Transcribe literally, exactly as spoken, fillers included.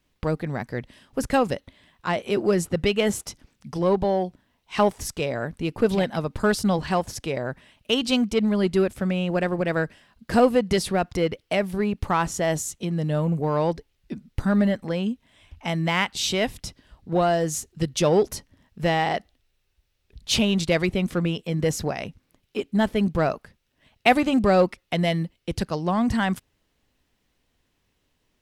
broken record, was COVID. Uh, it was the biggest global health scare, the equivalent yeah. of a personal health scare. Aging didn't really do it for me, whatever, whatever. COVID disrupted every process in the known world permanently. And that shift was the jolt that changed everything for me in this way. It nothing broke. Everything broke, and then it took a long time